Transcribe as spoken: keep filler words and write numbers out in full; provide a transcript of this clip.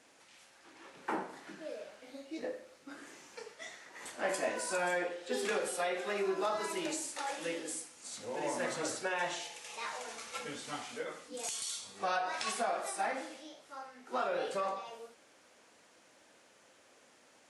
Hit it. Okay, so just to do it safely, we'd love to see you leave this, oh, this actually smash. That one. Going to smash it out? Yeah. But just so it's safe, glove it at the top.